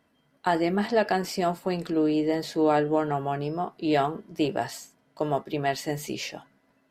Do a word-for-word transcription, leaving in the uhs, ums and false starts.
Además la canción fue incluida en su álbum homónimo "Young Divas" como primer sencillo.